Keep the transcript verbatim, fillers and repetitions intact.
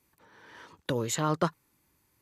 Toisaalta